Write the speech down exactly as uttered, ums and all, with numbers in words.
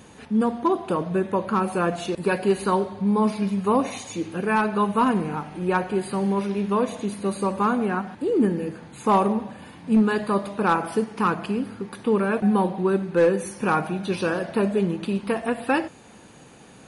No po to, by pokazać, jakie są możliwości reagowania, jakie są możliwości stosowania innych form i metod pracy, takich, które mogłyby sprawić, że te wyniki i te efekty